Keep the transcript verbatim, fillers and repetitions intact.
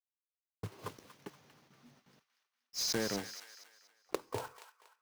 Cero.